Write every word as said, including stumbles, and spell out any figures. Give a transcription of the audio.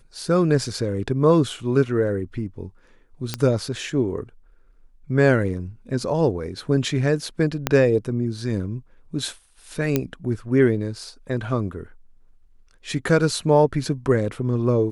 so necessary to most literary people, was thus assured. Marian, as always, when she had spent a day at the museum, was faint with weariness and hunger. She cut a small piece of bread from a loaf